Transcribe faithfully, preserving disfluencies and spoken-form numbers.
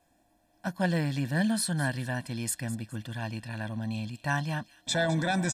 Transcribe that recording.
A quale livello sono arrivati gli scambi culturali tra la Romania e l'Italia? C'è un grande